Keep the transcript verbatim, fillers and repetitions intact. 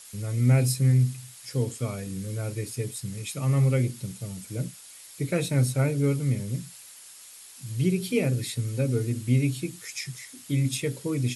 Yani Mersin'in çoğu sahilinde, neredeyse hepsinde. İşte Anamur'a gittim falan filan. Birkaç tane sahil gördüm yani. Bir iki yer dışında böyle bir iki küçük ilçe, koy dışında